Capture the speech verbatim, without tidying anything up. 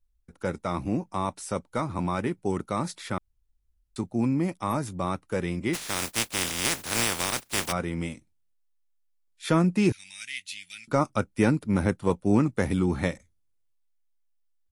करता हूँ आप सबका हमारे पॉडकास्ट सुकून में। आज बात करेंगे शांति के लिए धन्यवाद के बारे में। शांति हमारे जीवन का अत्यंत महत्वपूर्ण पहलू है।